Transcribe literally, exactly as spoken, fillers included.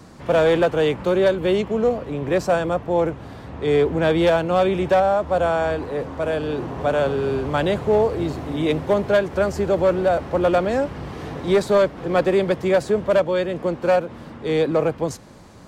Para ver la trayectoria del vehículo, ingresa además por eh, una vía no habilitada para el, eh, para el, para el manejo y, y en contra del tránsito por la, por la Alameda, y eso es materia de investigación para poder encontrar eh, los responsables.